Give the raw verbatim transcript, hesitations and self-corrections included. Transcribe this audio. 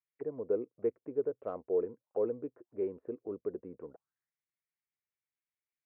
മുതൽ വ്യക്തിഗത trampoline Olympic ഗെയിംസിൽ ഉൾപ്പെടുത്തിയിട്ടുണ്ട്.